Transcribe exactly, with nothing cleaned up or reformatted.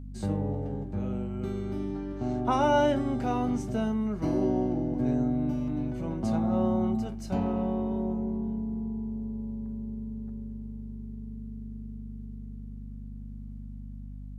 I'm constant roving from town to town.